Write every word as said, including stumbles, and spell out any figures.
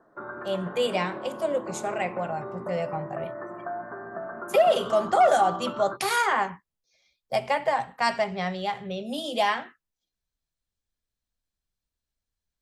entera. Esto es lo que yo recuerdo, después te voy a contar bien. Sí, con todo, tipo, ¡ta! La Cata, Cata es mi amiga, me mira